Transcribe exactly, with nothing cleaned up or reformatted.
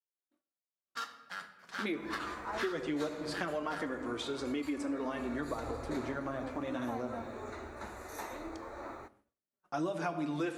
Let me share with you what is kind of one of my favorite verses, and maybe it's underlined in your Bible too, Jeremiah twenty-nine eleven. I love how we lift